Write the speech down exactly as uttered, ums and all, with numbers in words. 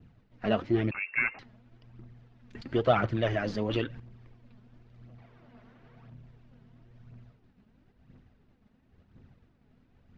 على اغتنام بطاعة الله عز وجل.